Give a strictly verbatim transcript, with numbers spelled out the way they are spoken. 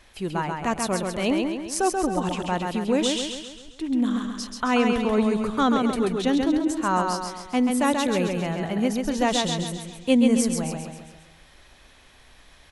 If you like that sort of thing, soak the water, but if you wish, do not. I implore you, come into a gentleman's house and saturate him and his possessions in this way.